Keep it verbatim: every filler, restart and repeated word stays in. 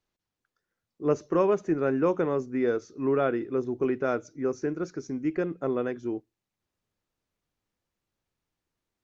Les proves tindran lloc en els dies, l'horari, les localitats i els centres que s'indiquen en l'annex u.